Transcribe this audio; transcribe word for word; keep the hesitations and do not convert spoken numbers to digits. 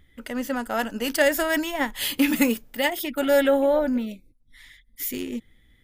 porque a mí se me acabaron. De hecho, a eso venía y me distraje con lo de los ovnis. Sí.